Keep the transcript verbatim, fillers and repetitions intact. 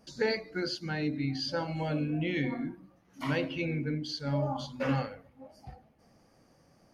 I suspect this may be someone new making themselves known.